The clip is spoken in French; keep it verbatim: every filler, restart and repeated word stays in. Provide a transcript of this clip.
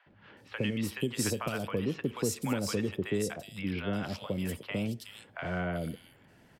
C'est un hémicyde qui est fait par la police. Cette fois-ci, bon, la police était des gens afro-américains. Euh,